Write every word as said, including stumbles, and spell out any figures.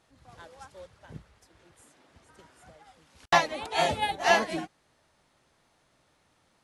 have restored back to its state station.